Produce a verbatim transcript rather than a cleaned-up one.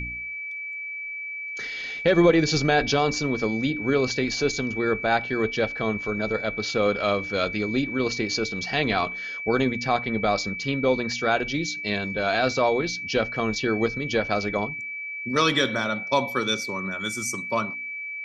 Hey everybody, this is Matt Johnson with Elite Real Estate Systems. We're back here with Jeff Cohn for another episode of uh, the Elite Real Estate Systems Hangout. We're going to be talking about some team building strategies, and uh, as always, Jeff Cohn is here with me. Jeff, how's it going? Really good, Matt. I'm pumped for this one, man. This is some fun.